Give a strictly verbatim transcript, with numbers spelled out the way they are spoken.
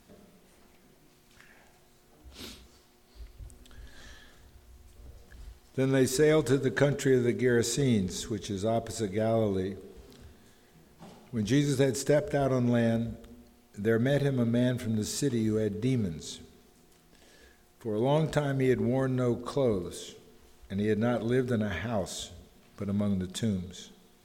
Then they sailed to the country of the Gerasenes, which is opposite Galilee. When Jesus had stepped out on land, there met him a man from the city who had demons. For a long time he had worn no clothes, and he had not lived in a house, but among the tombs.